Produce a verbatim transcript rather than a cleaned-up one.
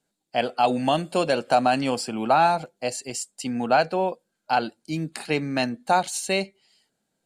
El aumento del tamaño celular es estimulado al incrementarse